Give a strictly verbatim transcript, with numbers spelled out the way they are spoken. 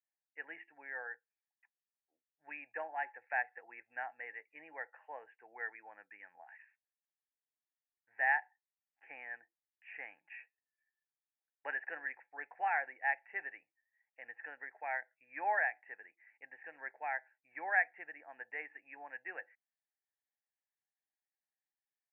at least we are, we don't like the fact that we've not made it anywhere close to where we want to be in life. That can change. But it's going to re- require the activity, and it's going to require your activity, and it's going to require your activity on the days that you want to do it.